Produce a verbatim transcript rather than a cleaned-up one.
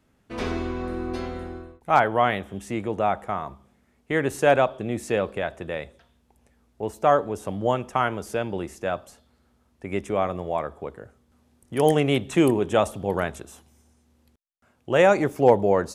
Hi, Ryan from Seagull dot com. Here to set up the new Sailcat today. We'll start with some one-time assembly steps to get you out on the water quicker. You only need two adjustable wrenches. Lay out your floorboards